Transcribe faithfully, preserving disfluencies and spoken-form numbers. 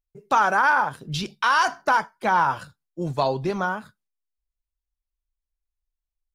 parar de atacar o Valdemar